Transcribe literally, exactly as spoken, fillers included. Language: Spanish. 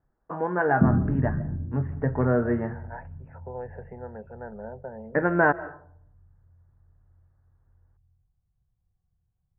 Mona la vampira. No sé si te acuerdas de ella. Ay, hijo, esa sí no me suena nada, eh. Era una